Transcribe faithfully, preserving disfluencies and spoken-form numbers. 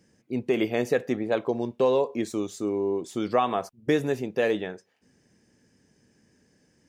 inteligencia artificial como un todo y sus, sus, sus ramas, Business Intelligence.